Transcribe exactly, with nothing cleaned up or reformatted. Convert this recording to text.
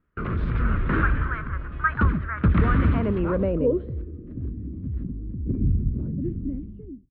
One enemy remaining.